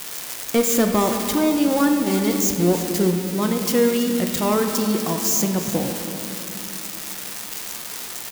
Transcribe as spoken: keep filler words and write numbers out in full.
It's about twenty-one minutes walk to Monetary Authority of Singapore.